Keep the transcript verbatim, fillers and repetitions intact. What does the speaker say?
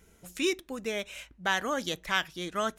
مفید بوده برای تغییرات